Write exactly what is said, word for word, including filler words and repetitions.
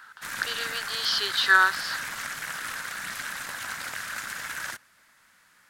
Переведи сейчас.